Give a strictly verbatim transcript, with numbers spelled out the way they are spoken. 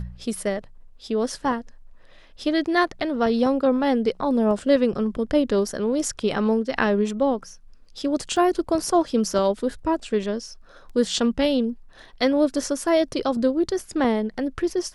he said. He was fat. He did not envy younger men the honor of living on potatoes and whiskey among the Irish bogs. He would try to console himself with partridges, with champagne, and with the society of the wittiest men and prettiest